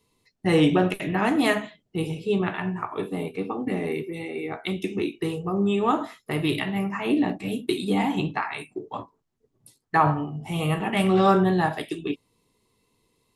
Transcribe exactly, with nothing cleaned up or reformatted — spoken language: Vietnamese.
Thì bên cạnh đó nha, thì khi mà anh hỏi về cái vấn đề về ờ, em chuẩn bị tiền bao nhiêu á, tại vì anh đang thấy là cái tỷ giá hiện tại của đồng Hàn nó đang lên nên là phải chuẩn bị